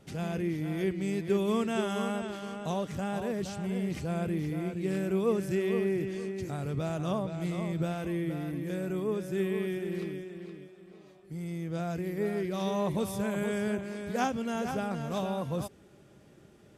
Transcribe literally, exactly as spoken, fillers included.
خری میدونم آخرش میخری یه روزی کربلا میبری یه روزی میبری یا حسین یا ابن زهرا حسین